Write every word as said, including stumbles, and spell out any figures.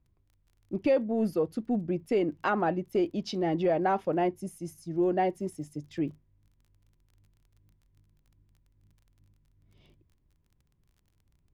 nke bụ ụzọ tupu Britain amalite ịchị Nigeria n'afọ nineteen sixty ruo nineteen sixty-three.